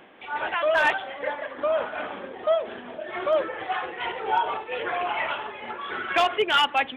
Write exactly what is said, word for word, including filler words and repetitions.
Go sing up,